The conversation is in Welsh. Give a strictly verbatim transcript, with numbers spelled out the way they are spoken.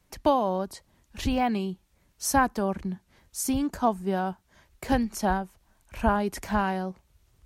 bod rhieni, Sadwrn, sy'n cofio, cyntaf, rhaid cael.